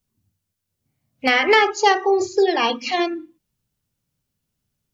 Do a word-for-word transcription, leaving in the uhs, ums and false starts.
拿那家公司来看